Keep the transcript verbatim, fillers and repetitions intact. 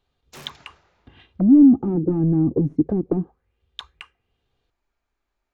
Nye m agwa na osikapa.